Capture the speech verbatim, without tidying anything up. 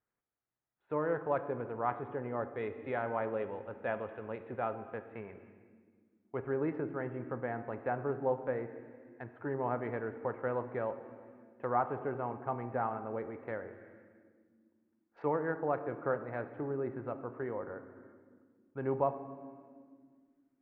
Sawyer Collective is a Rochester, New York-based D I Y label established in late two thousand fifteen, with releases ranging from bands like Denver's Low Face and screamo heavy hitters Portrayal of Guilt to Rochester's own Coming Down and The Weight We Carry. Sawyer Collective currently has two releases up for pre-order. The new Buff